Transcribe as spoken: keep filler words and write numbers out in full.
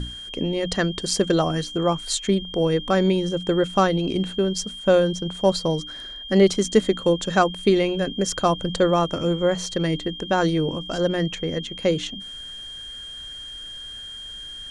in the attempt to civilize the rough street boy by means of the refining influence of ferns and fossils, and it is difficult to help feeling that Miss Carpenter rather overestimated the value of elementary education.